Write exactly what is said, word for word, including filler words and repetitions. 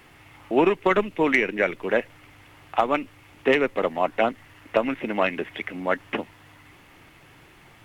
ஒரு படம் தோல்வி அடைஞ்சால் கூட அவன் தேவைப்பட மாட்டான் தமிழ் சினிமா இண்டஸ்ட்ரிக்கு மட்டும்.